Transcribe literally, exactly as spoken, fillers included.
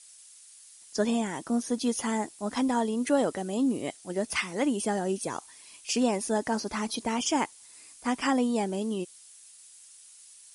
昨天呀，公司聚餐，我看到邻桌有个美女，我就踩了李逍遥一脚，使眼色告诉她去搭讪。她看了一眼美女，